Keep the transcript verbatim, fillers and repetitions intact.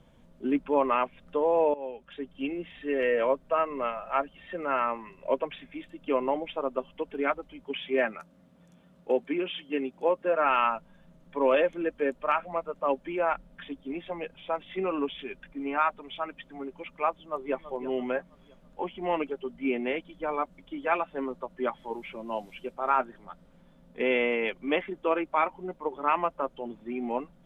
Λοιπόν, αυτό ξεκίνησε όταν άρχισε να, όταν ψηφίστηκε ο νόμος σαράντα οκτώ τριάντα του είκοσι ένα, ο οποίος γενικότερα προέβλεπε πράγματα τα οποία ξεκινήσαμε σαν σύνολο κτηνιάτρων, σαν επιστημονικός κλάδος να διαφωνούμε, όχι μόνο για το ντι εν έι και για άλλα, και για άλλα θέματα τα οποία αφορούσε ο νόμος. Για παράδειγμα, ε, μέχρι τώρα υπάρχουν προγράμματα των Δήμων